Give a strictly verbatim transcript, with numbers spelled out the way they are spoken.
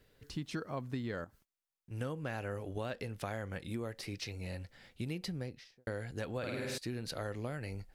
Teacher of the Year. No matter what environment you are teaching in, you need to make sure that what your students are learning